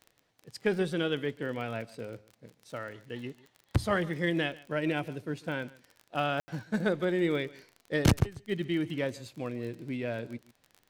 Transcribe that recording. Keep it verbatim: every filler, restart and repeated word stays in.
It's because there's another Victor in my life, so sorry that you. Sorry for hearing that right now for the first time. Uh, but anyway, it, it's good to be with you guys this morning. We uh, we